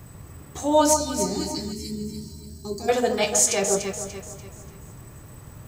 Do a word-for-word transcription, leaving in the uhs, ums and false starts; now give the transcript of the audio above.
pause here and I'll go to the next step of